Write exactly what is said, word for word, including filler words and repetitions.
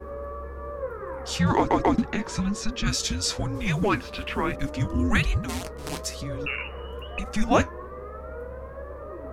Here are, are, are the excellent suggestions for new ones to try if you already know what to use. If you like